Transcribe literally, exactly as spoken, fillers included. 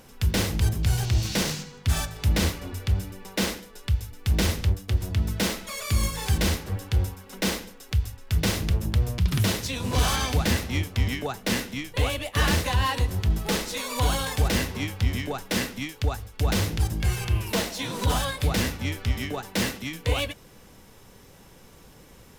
What you want? What you what you what you baby?